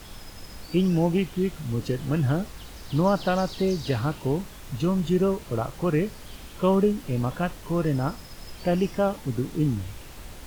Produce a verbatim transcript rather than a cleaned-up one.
ᱤᱧ ᱢᱳᱵᱤᱠᱣᱤᱠ ᱢᱩᱪᱟᱹᱫ ᱢᱟᱹᱱᱦᱟᱹ ᱱᱚᱣᱟ ᱛᱟᱞᱟᱛᱮ ᱡᱟᱦᱟᱸ ᱠᱚ ᱡᱚᱢᱡᱤᱨᱟᱹᱣ ᱚᱲᱟᱜ ᱠᱚᱨᱮ ᱠᱟᱹᱣᱰᱤᱧ ᱮᱢᱟᱠᱟᱫ ᱠᱚ ᱨᱮᱱᱟᱜ ᱛᱟᱹᱞᱤᱠᱟ ᱩᱫᱩᱜ ᱟᱹᱧ ᱢᱮ ᱾